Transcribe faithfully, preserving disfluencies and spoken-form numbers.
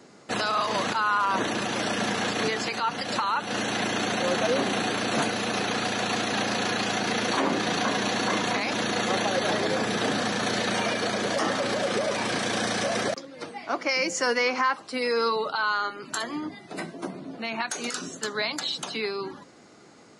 So, uh, we're going to take off the top. Okay. Okay, so they have to, um, un, they have to use the wrench to